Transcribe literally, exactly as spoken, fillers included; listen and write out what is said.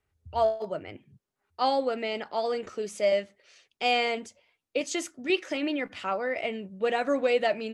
all women, all women, all inclusive. And it's just reclaiming your power in whatever way that means